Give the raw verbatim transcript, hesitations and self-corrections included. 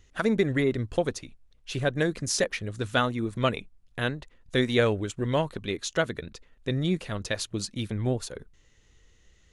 Having been reared in poverty, she had no conception of the value of money, and, though the Earl was remarkably extravagant, the new Countess was even more so.